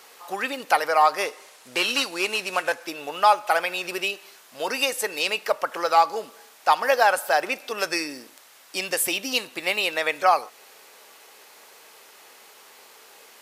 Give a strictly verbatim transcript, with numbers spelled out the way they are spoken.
குழுவின் தலைவராக டெல்லி உயர்நீதிமன்றத்தின் முன்னாள் தலைமை நீதிபதி முருகேசன் நியமிக்கப்பட்டுள்ளதாகவும் தமிழக அரசு அறிவித்துள்ளது. இந்த செய்தியின் பின்னணி என்னவென்றால்,